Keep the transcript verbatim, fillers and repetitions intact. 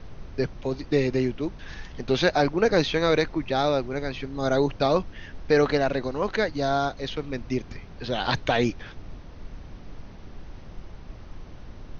de, de, de YouTube. Entonces, alguna canción habré escuchado, alguna canción me habrá gustado, pero que la reconozca, ya eso es mentirte. O sea, hasta ahí.